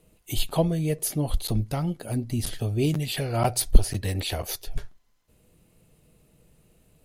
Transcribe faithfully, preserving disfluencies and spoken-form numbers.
Ich komme jetzt noch zum Dank an die slowenische Ratspräsidentschaft.